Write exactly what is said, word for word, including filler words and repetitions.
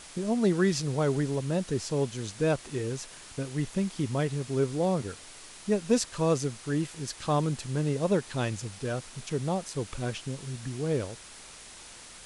The only reason why we lament a soldier's death is that we think he might have lived longer. Yet this cause of grief is common to many other kinds of death which are not so passionately bewailed.